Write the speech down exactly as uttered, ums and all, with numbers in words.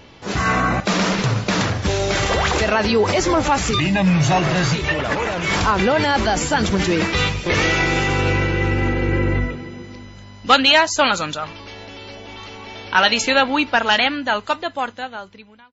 Fer ràdio és molt fàcil. Vine amb nosaltres i col·labora amb l'Ona de Sants Montjuïc. Bon dia, són les onze. A l'edició d'avui parlarem del cop de porta del Tribunal